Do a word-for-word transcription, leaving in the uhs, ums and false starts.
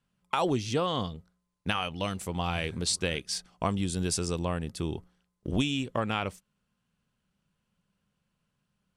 I was young. Now I've learned from my mistakes, or I'm using this as a learning tool. We are not a